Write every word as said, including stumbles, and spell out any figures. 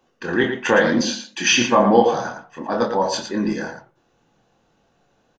Direct trains to Shivamogga from other parts of India.